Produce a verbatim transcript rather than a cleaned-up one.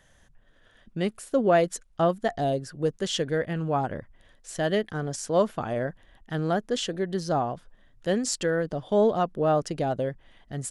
Mix the whites of the eggs with the sugar and water. Set it on a slow fire and let the sugar dissolve. Then stir the whole up well together and